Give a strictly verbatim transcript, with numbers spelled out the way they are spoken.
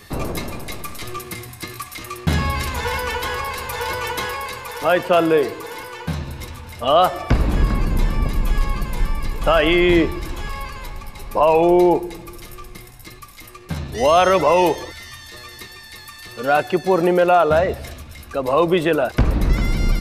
काय चाललंय? हा ताई, भाऊ, वार भाऊ, राखी पौर्णिमेला आलाय का भाऊ बीजेला?